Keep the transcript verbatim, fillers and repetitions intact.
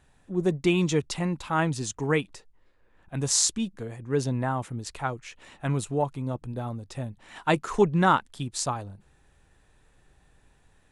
with a danger ten times as great. And the speaker had risen now from his couch and was walking up and down the tent. I could not keep silent.